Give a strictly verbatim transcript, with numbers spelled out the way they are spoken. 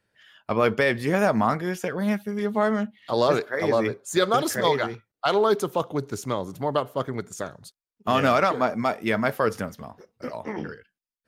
I'm like, babe, do you have that mongoose that ran through the apartment? I love That's it. Crazy. I love it. See, I'm not That's a smell crazy. guy. I don't like to fuck with the smells. It's more about fucking with the sounds. Oh yeah, no, I don't. Sure. My, my yeah, my farts don't smell at all. Period.